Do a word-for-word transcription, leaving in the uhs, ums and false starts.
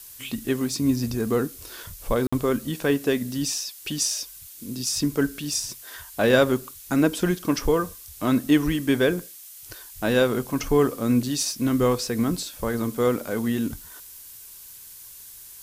everything is editable. For example, if I take this piece, this simple piece, I have a, an absolute control on every bevel. I have a control on this number of segments. For example, I will